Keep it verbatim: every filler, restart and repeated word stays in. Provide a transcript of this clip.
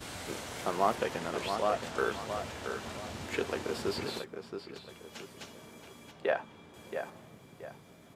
Unlock like another slot for for shit like this. This is like this. This is like this. Yeah. Yeah.